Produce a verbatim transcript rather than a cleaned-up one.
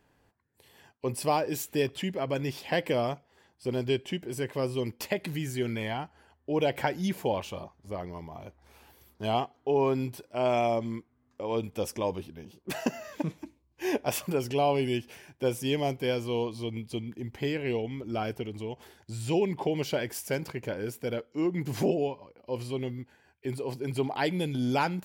Und zwar ist der Typ aber nicht Hacker, sondern der Typ ist ja quasi so ein Tech-Visionär oder K I-Forscher, sagen wir mal. Ja, und, ähm, und das glaube ich nicht. Also das glaube ich nicht, dass jemand, der so, so, ein, so ein Imperium leitet und so, so ein komischer Exzentriker ist, der da irgendwo auf so einem, in, auf, in so einem eigenen Land